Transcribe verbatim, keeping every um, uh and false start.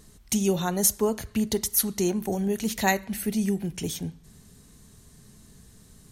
Die Johannesburg bietet zudem Wohnmöglichkeiten für die Jugendlichen.